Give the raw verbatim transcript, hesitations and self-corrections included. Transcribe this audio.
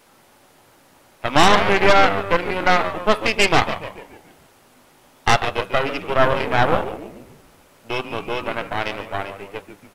તમામ મીડિયા કર્મીઓના ઉપસ્થિતિમાં આ દસ્તાવેજી પુરાવો લઈને આવો, દૂધનું દૂધ અને પાણીનું પાણી થઈ જશે.